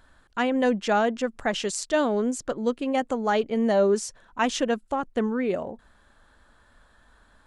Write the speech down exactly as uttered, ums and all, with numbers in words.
I am no judge of precious stones, but looking at the light in those, I should have thought them real.